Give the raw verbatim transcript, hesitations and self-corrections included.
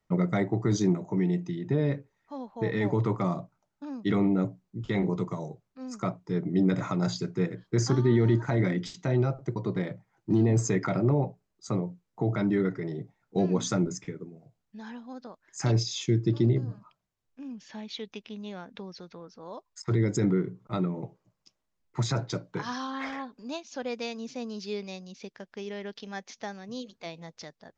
のが外国人のコミュニティで、ほうほうで、英語ほとかう。うん。いろんな言語とかをうん。使ってみんなで話してて、で、それでよりあ海外行きたいなってことで、あ、うにねんん。生からのその交換留学にう応募ん。したんですけれども、なるほど。え、最終う的んにうん。はうん、最終的にはどうぞどうぞ。それが全部、あの、ポシャっちゃって、ああ、ね、それでにせんにじゅうねんにせっかくいろいろ決まってたのに、みたいになっちゃった。